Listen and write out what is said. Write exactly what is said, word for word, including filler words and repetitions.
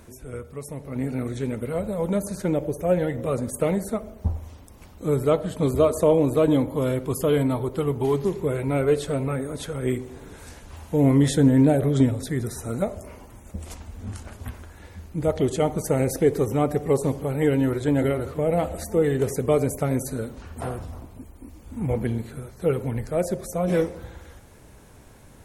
prostornog planiranja uređenja grada odnosi se na postavljanje ovih baznih stanica, zaključno sa ovom zadnjom koja je postavljena na hotelu Bodu, koja je najveća, najjača i po ovom mišljenju i najružnija od svih do sada. Dakle, u članku sedamdeset pet, to znate, prostornog planiranja i uređenja grada Hvara, stoji da se bazne stanice mobilnih telekomunikacija postavljaju